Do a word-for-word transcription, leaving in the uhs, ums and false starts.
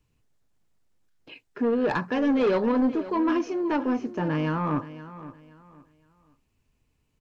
그 아까 전에 영어는 조금 하신다고 하셨잖아요.